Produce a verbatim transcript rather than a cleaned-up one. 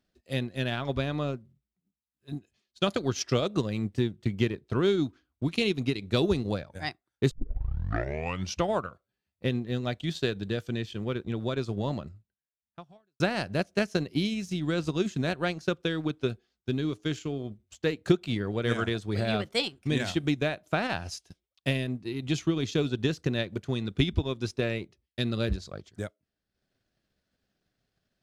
and, and Alabama, and it's not that we're struggling to, to get it through. We can't even get it going well. Right. It's non-starter. And, and like you said, the definition, what, you know, what is a woman? How hard is that? That's, that's an easy resolution. That ranks up there with the, the new official state cookie or whatever yeah. it is we well, have. You would think. I mean, yeah. it should be that fast. And it just really shows a disconnect between the people of the state and the legislature. Yep.